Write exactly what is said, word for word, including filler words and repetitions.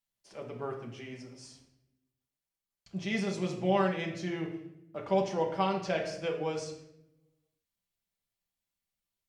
of the birth of Jesus. Jesus was born into a cultural context that was